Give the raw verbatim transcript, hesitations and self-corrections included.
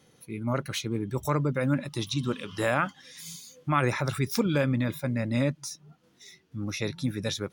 في مركب شبابي بقربة بعنوان التجديد والإبداع. معرض يحضر فيه ثلة من الفنانات المشاركين في درس